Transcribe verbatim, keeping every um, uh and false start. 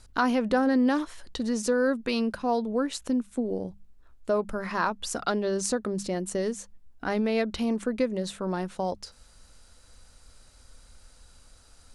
I have done enough to deserve being called worse than fool, though perhaps, under the circumstances, I may obtain forgiveness for my fault.